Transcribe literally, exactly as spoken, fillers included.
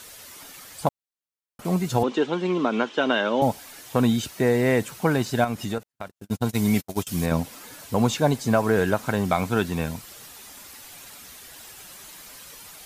쫑디 저번주에 선생님 만났잖아요. 저는 이십 대에 초콜릿이랑 디저트 가르쳐준 선생님이 보고 싶네요. 너무 시간이 지나버려 연락하려니 망설여지네요.